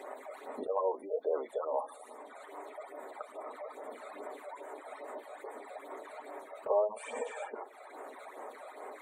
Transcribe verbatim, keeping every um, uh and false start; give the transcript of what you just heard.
Oh, yeah, there we go. Bunch.